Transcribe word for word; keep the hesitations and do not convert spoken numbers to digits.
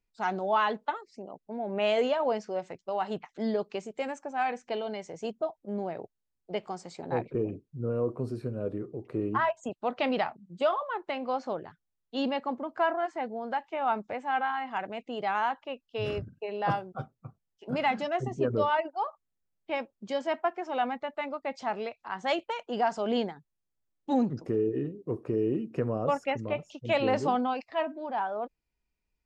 o sea, no alta, sino como media o en su defecto bajita. Lo que sí tienes que saber es que lo necesito nuevo, de concesionario. Ok, nuevo concesionario, ok. Ay, sí, porque mira, yo mantengo sola y me compro un carro de segunda que va a empezar a dejarme tirada, que, que, que la... Mira, yo necesito Entiendo. algo que yo sepa que solamente tengo que echarle aceite y gasolina. Punto. Ok, ok, ¿qué más? Porque ¿Qué es que, más? que, que le Entiendo. sonó el carburador